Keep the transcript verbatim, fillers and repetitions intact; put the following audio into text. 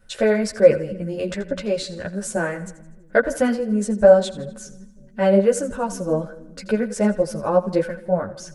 which varies greatly in the interpretation of the signs representing these embellishments, and it is impossible to give examples of all the different forms.